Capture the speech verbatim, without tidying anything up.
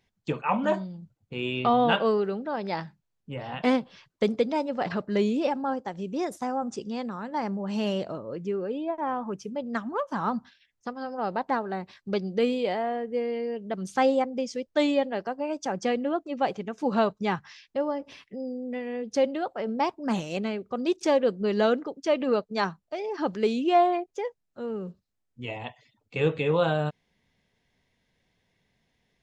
trượt ống đó. Ừ. Thì Ồ, nó... ừ đúng rồi nhỉ. Dạ. Ê, tính tính ra như vậy hợp lý em ơi, tại vì biết là sao không, chị nghe nói là mùa hè ở dưới uh, Hồ Chí Minh nóng lắm phải không? Xong, xong rồi bắt đầu là mình đi uh, Đầm Sen, đi Suối Tiên, rồi có cái, cái trò chơi nước như vậy thì nó phù hợp nhỉ. Em ơi, uh, chơi nước vậy mát mẻ này, con nít chơi được, người lớn cũng chơi được nhỉ. Ê, hợp lý ghê chứ. Ừ. Dạ, kiểu kiểu uh...